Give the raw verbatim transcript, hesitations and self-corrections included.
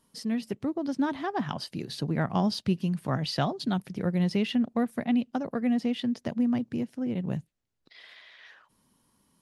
listeners that Bruegel does not have a house view. So we are all speaking for ourselves, not for the organization or for any other organizations that we might be affiliated with.